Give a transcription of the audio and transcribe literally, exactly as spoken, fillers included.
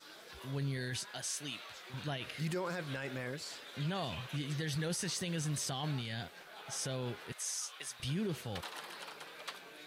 when you're asleep. Like, you don't have nightmares? No, there's no such thing as insomnia. So it's it's beautiful.